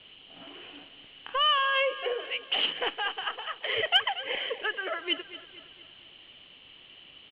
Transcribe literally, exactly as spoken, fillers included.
Hi! That will hurt me.